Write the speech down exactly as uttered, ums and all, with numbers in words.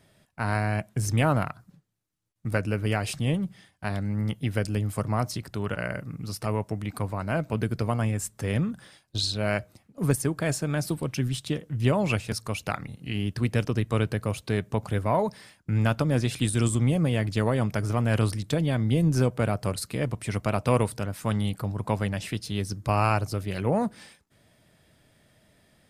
Zmiana wedle wyjaśnień i wedle informacji, które zostały opublikowane, podyktowana jest tym, że wysyłka es em esów oczywiście wiąże się z kosztami i Twitter do tej pory te koszty pokrywał. Natomiast jeśli zrozumiemy, jak działają tak zwane rozliczenia międzyoperatorskie, bo przecież operatorów telefonii komórkowej na świecie jest bardzo wielu,